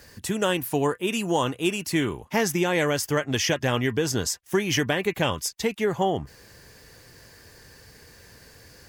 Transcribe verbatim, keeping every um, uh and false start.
two nine four, eight one eight two. Has the I R S threatened to shut down your business, freeze your bank accounts, take your home?